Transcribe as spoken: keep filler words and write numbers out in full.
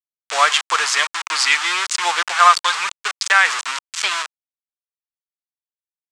pode, por exemplo, inclusive, se envolver com relações muito superficiais, assim. Sim.